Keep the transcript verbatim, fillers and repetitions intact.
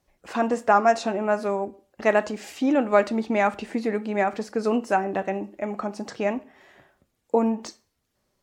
fand es damals schon immer so relativ viel und wollte mich mehr auf die Physiologie, mehr auf das Gesundsein darin ähm, konzentrieren. Und